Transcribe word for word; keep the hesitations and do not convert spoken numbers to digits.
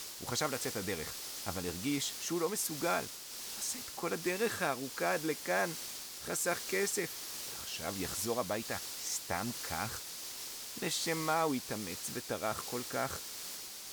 הוא חשב לצאת לדרך, אבל הרגיש שהוא לא מסוגל. עשה את כל הדרך הארוכה עד לכאן, חסך כסף. עכשיו יחזור הביתה סתם כך? לשם מה הוא התאמץ וטרח כל כך?